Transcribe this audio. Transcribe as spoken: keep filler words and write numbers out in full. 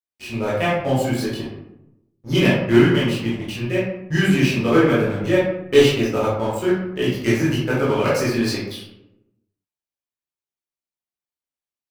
yaşındayken konsül seçildi. Yine görülmemiş bir biçimde yüz yaşında ölmeden önce beş kez daha konsül ve iki kez de diktatör olarak seçilecektir.